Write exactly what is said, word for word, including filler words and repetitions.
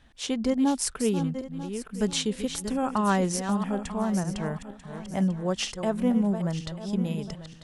She did not scream, but she fixed her eyes on her tormentor and watched every movement he made.